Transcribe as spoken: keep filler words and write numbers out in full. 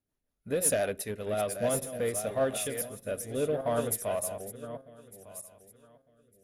This attitude allows one to face the hardships with as little harm as possible.